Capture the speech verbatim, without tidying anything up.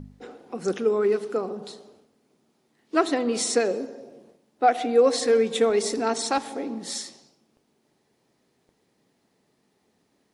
of the glory of God. Not only so, but we also rejoice in our sufferings,